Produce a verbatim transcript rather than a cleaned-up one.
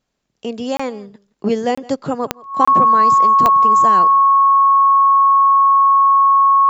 In the end, we learn to com- compromise and talk things out.